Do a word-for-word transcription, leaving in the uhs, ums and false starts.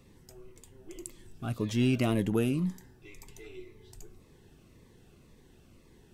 Michael G down to Dwayne.